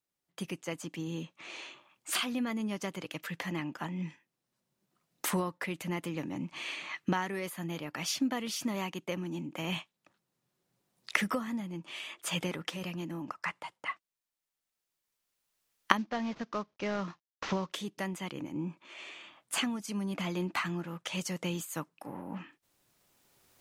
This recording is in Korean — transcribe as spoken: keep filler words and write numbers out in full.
디귿자 집이 살림하는 여자들에게 불편한 건 부엌을 드나들려면 마루에서 내려가 신발을 신어야 하기 때문인데 그거 하나는 제대로 계량해 놓은 것 같았다. 안방에서 꺾여 부엌이 있던 자리는 창호지문이 달린 방으로 개조돼 있었고